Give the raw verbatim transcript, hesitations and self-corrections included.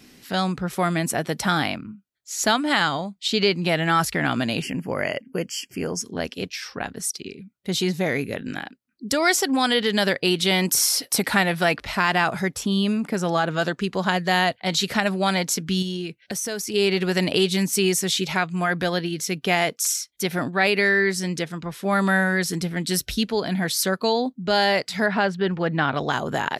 film performance at the time. Somehow, she didn't get an Oscar nomination for it, which feels like a travesty because she's very good in that. Doris had wanted another agent to kind of like pad out her team because a lot of other people had that. And she kind of wanted to be associated with an agency so she'd have more ability to get different writers and different performers and different just people in her circle. But her husband would not allow that.